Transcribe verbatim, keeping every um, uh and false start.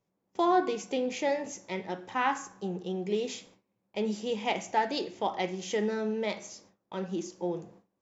four distinctions and a pass in English, and he had studied for additional maths on his own.